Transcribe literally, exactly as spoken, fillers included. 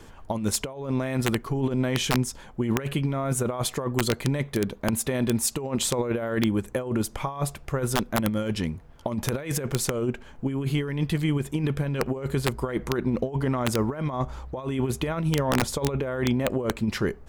On the stolen lands of the Kulin nations, we recognise that our struggles are connected and stand in staunch solidarity with elders past, present and emerging. On today's episode, we will hear an interview with Independent Workers of Great Britain organiser Rema while he was down here on a solidarity networking trip.